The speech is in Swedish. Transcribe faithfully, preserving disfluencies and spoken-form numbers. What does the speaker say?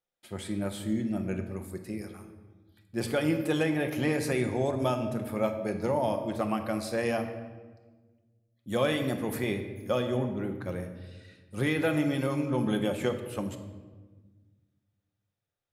för sina syner när de profeterar. Det ska inte längre klä sig i hårmantel för att bedra, utan man kan säga: jag är ingen profet, jag är jordbrukare. Redan i min ungdom blev jag köpt som